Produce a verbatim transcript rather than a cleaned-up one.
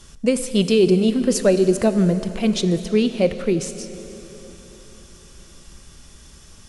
This he did, and even persuaded his government to pension the three head priests.